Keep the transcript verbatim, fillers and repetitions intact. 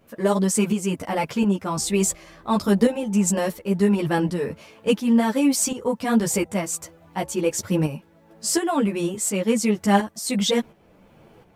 lors de ses visites à la clinique en Suisse entre deux mille dix-neuf et deux mille vingt-deux et qu'il n'a réussi aucun de ses tests, a-t-il exprimé. Selon lui, ces résultats suggèrent